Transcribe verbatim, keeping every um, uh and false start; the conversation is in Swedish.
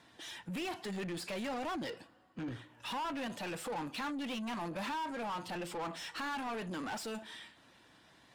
Vet du hur du ska göra nu? Mm. Har du en telefon? Kan du ringa någon? Behöver du ha en telefon? Här har du ett nummer. Alltså,